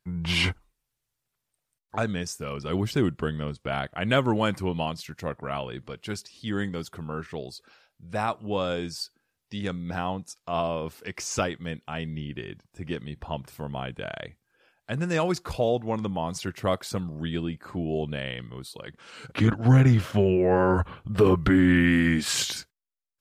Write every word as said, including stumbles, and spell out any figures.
J. I miss those. I wish they would bring those back. I never went to a monster truck rally, but just hearing those commercials, that was the amount of excitement I needed to get me pumped for my day. And then they always called one of the monster trucks some really cool name. It was like, get ready for the beast.